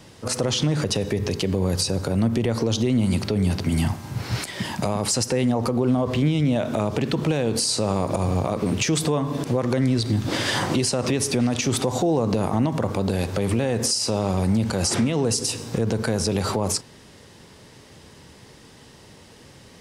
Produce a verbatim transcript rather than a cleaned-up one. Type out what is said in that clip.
Страшны, хотя опять-таки бывает всякое, но переохлаждение никто не отменял. В состоянии алкогольного опьянения притупляются чувства в организме, и, соответственно, чувство холода, оно пропадает, появляется некая смелость, эдакая залихватская.